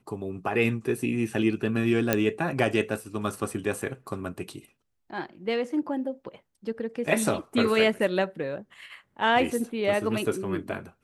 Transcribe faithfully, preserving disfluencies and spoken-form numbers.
como un paréntesis y salirte medio de la dieta, galletas es lo más fácil de hacer con mantequilla. Ay, de vez en cuando pues. Yo creo que sí, Eso, sí voy a perfecto. hacer la prueba. Ay, Listo. Entonces Santiago, me me, estás comentando.